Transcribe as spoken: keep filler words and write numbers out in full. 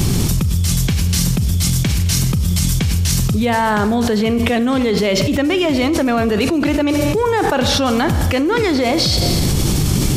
Hi ha molta gent que no llegeix i també hi ha gent, també ho hem de dir, concretament una persona que no llegeix